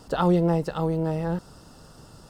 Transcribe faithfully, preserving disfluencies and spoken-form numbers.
จะเอายังไงจะเอายังไงฮะ